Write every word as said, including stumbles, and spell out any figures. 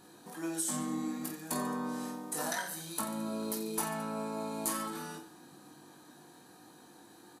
sur ta vie.